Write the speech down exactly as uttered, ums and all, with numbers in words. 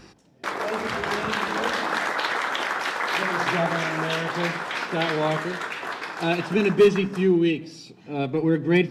Thank you for being here. Ladies and gentlemen, America, Scott Walker. Uh, it's been a busy few weeks, uh, but we're grateful.